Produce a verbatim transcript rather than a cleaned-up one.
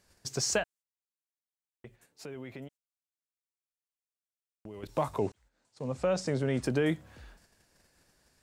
is to set so that we can use the wheel is buckled. So one of the first things we need to do